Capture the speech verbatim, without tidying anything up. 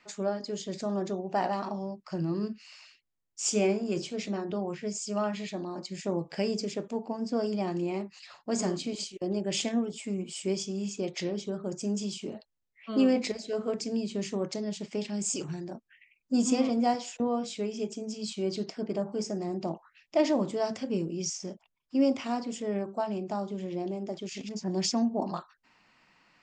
除了就是中了这五百万欧，可能钱也确实蛮多。我是希望是什么？就是我可以就是不工作一两年，我想嗯去学那个深入去学习一些哲学和经济学，因为嗯哲学和经济学是我真的是非常喜欢的。以前人嗯家说学一些经济学就特别的晦涩难懂，但是我觉得它特别有意思，因为它就是关联到就是人们的就是日常的生活嘛。